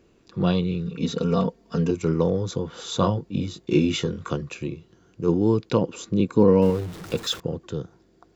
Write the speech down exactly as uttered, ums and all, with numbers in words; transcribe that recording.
mining is allowed under the laws of Southeast Asian country the world's top nickel ore exporter